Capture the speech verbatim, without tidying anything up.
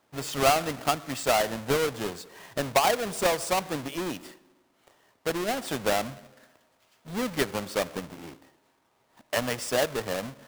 the surrounding countryside and villages and buy themselves something to eat. But he answered them, you give them something to eat. And they said to him,